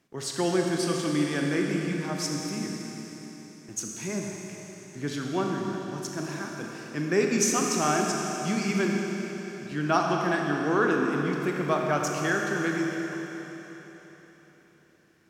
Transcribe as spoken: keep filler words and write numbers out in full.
Or scrolling through social media, and maybe you have some fear and some panic because you're wondering what's going to happen. And maybe sometimes you even, you're not looking at your word and, and you think about God's character. Maybe